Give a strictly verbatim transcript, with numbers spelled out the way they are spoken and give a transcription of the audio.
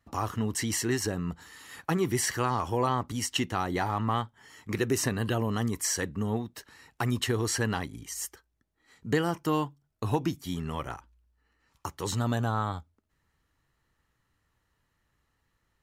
páchnoucí slizem, ani vyschlá holá písčitá jáma, kde by se nedalo na nic sednout a ničeho se najíst. Byla to hobití nora. A to znamená